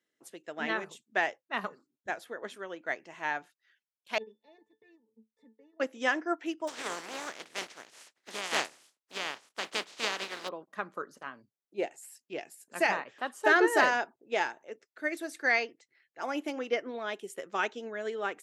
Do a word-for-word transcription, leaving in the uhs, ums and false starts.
speak the language, no, but no. that's where it was really great to have Katie and to be to be with younger people who are more adventurous. Yes, yes, that gets you out of your little comfort zone. Yes, yes. Okay, so that's so thumbs good. up. Yeah, it, cruise was great. The only thing we didn't like is that Viking really likes